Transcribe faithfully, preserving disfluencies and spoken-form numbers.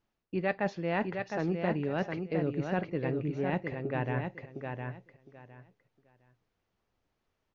Irakasleak, sanitarioak edo gizarte langileak gara.